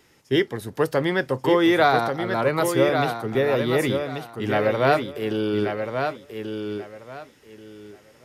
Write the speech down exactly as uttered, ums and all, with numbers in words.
Sí, por supuesto. A mí me tocó sí, ir a, a, mí me a la Arena Ciudad de México el día de ayer y, y la verdad, el, la verdad, el, la verdad, el